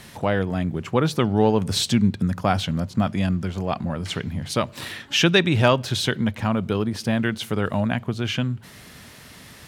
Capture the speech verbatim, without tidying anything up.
acquire language. What is the role of the student in the classroom? That's not the end. There's a lot more that's written here. So, should they be held to certain accountability standards for their own acquisition?